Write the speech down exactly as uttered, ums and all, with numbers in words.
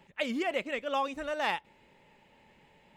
ไอ้เหี้ยเด็กที่ไหนก็ร้องอีกเท่านั้นแหละ